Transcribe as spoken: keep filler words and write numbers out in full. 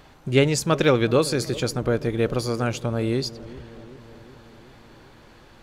Я не смотрел видосы, если честно, по этой игре. Я просто знаю, что она есть.